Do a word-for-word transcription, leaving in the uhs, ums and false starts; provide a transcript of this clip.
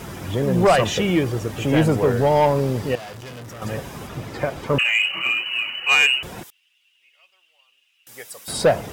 Jinin's right, something. She uses a pretend She uses word. the wrong... Yeah, Jinin's on it. Term the other one gets upset.